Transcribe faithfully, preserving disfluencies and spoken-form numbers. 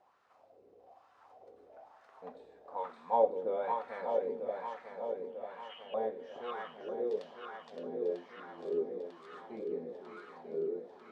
It's called multitasking. When you speak